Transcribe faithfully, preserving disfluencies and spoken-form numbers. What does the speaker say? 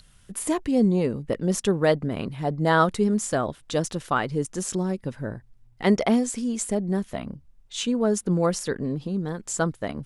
Sepia knew that Mister Redmain had now to himself justified his dislike of her, and as he said nothing, she was the more certain he meant something,